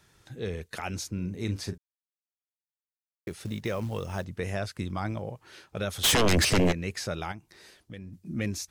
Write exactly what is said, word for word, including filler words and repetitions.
øh, grænsen ind til, fordi det område har de behersket i mange år, og der er forsyningslinjen ikke så lang. Men, men